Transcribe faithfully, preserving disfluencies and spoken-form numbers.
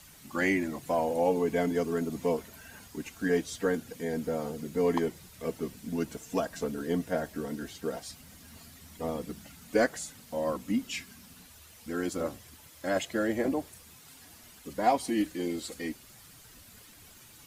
grain, and it'll follow all the way down the other end of the boat, which creates strength and uh, the ability of, of the wood to flex under impact or under stress. Uh, the decks are beech. There is a ash carry handle. The bow seat is a